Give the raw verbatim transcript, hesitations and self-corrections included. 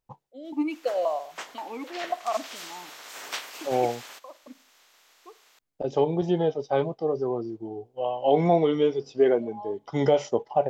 어 그니까. 그냥 얼굴만 갈았잖아. 어. 나 정규진에서 잘못 떨어져 가지고 와 엉엉 울면서 집에 갔는데 금 갔어 팔에.